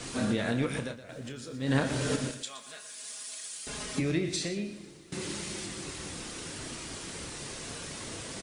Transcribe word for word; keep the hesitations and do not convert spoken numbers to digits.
بأن يحدث جزء منها؟ الجواب لا، يريد شيء